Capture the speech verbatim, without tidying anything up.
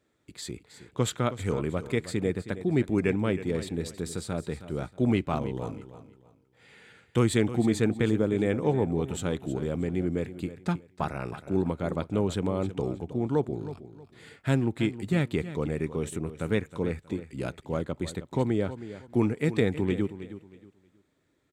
koska he olivat keksineet, että kumipuiden maitiaisnesteessä saa tehtyä kumipallon. Toisen kumisen pelivälineen olomuoto sai kuulijamme nimimerkki Tapparan kulmakarvat nousemaan toukokuun lopulla. Hän luki jääkiekkoon erikoistunutta verkkolehti jatkoaika piste comia, kun eteen tuli juttu.